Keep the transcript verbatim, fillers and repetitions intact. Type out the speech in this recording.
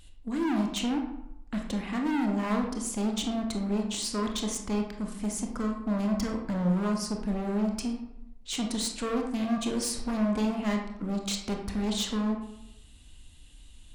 When nature, after having allowed the sage-man to reach such a state of physical, mental, and moral superiority, should destroy them just when they had reached the threshold